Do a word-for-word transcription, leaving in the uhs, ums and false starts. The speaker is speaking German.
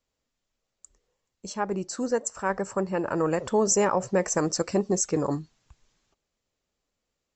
Ich habe die Zusatzfrage von Herrn Agnoletto sehr aufmerksam zur Kenntnis genommen.